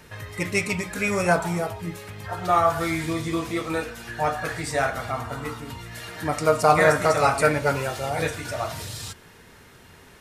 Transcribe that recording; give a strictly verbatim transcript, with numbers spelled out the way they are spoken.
कितने की बिक्री हो जाती है आपकी? अपना वही रोजी रोटी अपने पाँच पच्चीस हजार का काम कर लेती है। मतलब साल भर का खर्चा निकल जाता है।